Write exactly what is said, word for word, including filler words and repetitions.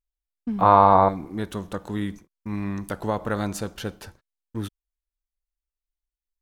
Hmm. A je to takový, mm, taková prevence před